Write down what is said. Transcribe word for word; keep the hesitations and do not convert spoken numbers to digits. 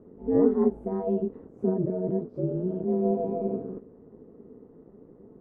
Rahasai Sodoro Jive